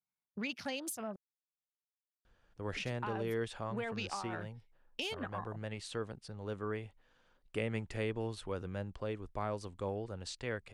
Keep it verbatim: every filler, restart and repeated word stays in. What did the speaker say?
reclaim some of There were chandeliers hung from the ceiling. I remember many servants in livery, gaming tables where the men played with piles of gold, and a staircase